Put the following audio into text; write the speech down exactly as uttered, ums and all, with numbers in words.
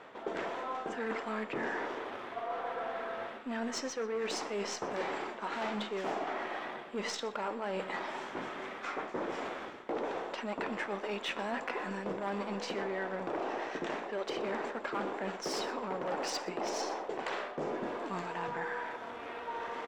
Third larger. Now this is a rear space, but behind you, you've still got light. Tenant-controlled H V A C, and then one interior room built here for conference or workspace, or whatever.